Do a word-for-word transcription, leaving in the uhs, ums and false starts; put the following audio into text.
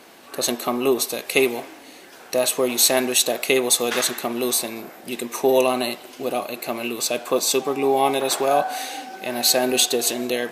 doesn't come loose, that cable. That's where you sandwich that cable so it doesn't come loose, and you can pull on it without it coming loose. I put super glue on it as well, and I sandwiched this in there